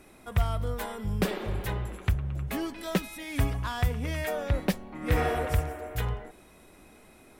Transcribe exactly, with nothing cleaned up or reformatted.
Babylon, you can see, I hear, yes.